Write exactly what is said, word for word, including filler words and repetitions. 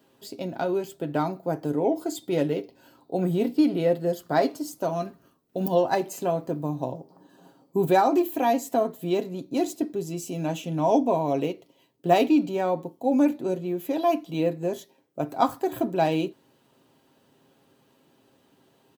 en ouers bedank wat 'n rol gespeel het om hierdie leerders by te staan om hul uitslae te behaal. Hoewel die Vrystaat weer die eerste posisie nasionaal behaal het, bly die D A bekommerd oor die hoeveelheid leerders wat agtergebly het